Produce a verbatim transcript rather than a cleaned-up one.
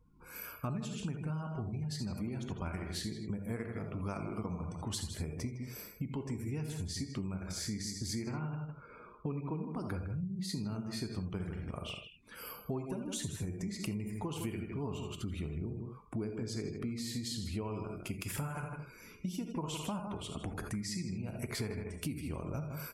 Αμέσως μετά από μια συναυλία στο Παρίσι με έργα του Γάλλου ρομαντικού συνθέτη υπό τη διεύθυνση του Ναρσίς Ζιράρ, ο Νικολό Παγκανίνη συνάντησε τον Μπερλιόζο. Ο Ιταλός συνθέτης και μυθικός βιρτουόζος του βιολιού, που έπαιζε επίσης βιόλα και κιθάρα, είχε προσφάτως αποκτήσει μια εξαιρετική βιόλα